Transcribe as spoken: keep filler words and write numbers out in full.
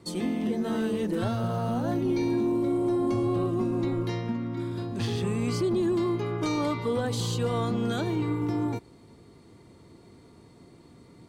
наедаю жизнью воплощенною.